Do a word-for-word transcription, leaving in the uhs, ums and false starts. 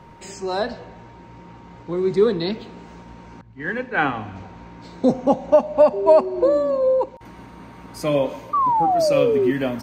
Sled. What are we doing, Nick? Gearing it down. So the purpose of the gear down